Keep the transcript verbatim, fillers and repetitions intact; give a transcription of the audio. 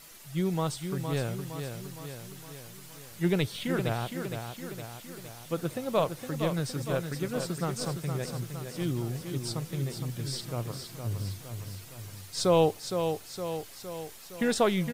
You must you forgive. Must, you must, you must, You're going to hear that, hear that, hear that. But the thing about the thing forgiveness about is that forgiveness is not something that you do, it's something that you discover. Mm-hmm. So, so, so, so, here's how you